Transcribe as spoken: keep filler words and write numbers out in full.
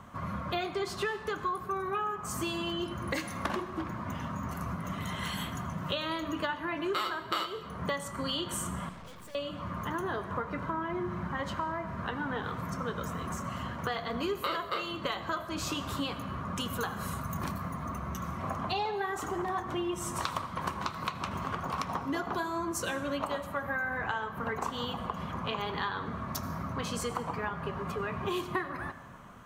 Indestructible for Roxy. And we got her a new puppy that squeaks. It's a, I don't know, porcupine, hedgehog? I don't know. It's one of those things. But a new puppy that hopefully she can't defluff. And last but not least, milk bones are really good for her, uh, for her teeth. And um, when she's a good girl, I'll give them to her.